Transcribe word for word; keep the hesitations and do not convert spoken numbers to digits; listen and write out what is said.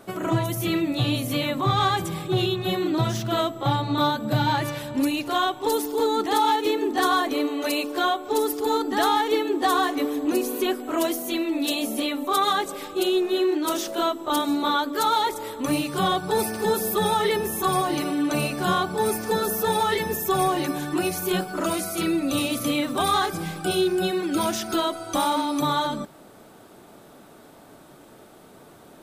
Просим не зевать и немножко помогать. Мы капустку давим, давим, мы капустку давим, давим. Мы всех просим не зевать и немножко помогать. Мы капустку солим, солим, мы капустку солим, солим. Мы всех просим не зевать и немножко помогать.